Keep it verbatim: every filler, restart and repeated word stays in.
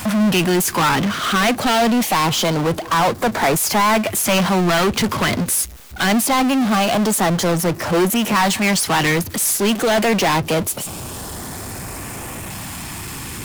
From Giggly Squad, high quality fashion without the price tag. Say hello to Quince. I'm snagging high-end essentials like cozy cashmere sweaters, sleek leather jackets,